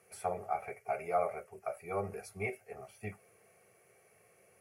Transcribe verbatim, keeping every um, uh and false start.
Eso afectaría a la reputación de Smith en los círculos.